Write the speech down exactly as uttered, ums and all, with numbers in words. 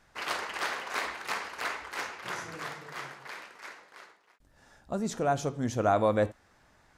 Az iskolások műsorával vett